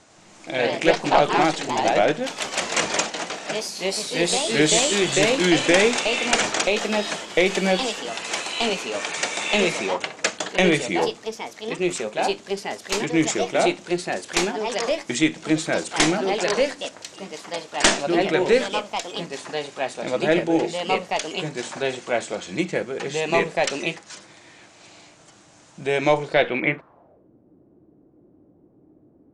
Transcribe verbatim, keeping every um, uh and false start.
Uh, de klep komt automatisch onder naar buiten. Dus, dus, dus, dus U S B, U S B, Ethernet, Ethernet, Ethernet en wifi op. En wifi op. En wifi op. Dus nu is het klaar. U ziet de printsnelheid prima. Dus nu is het klaar. U ziet de printsnelheid prima. U ziet de printsnelheid prima. Doe de klep dicht. Doe de klep dicht. En wat een heleboel printers van deze prijsklasse niet hebben, is de mogelijkheid om in de mogelijkheid om in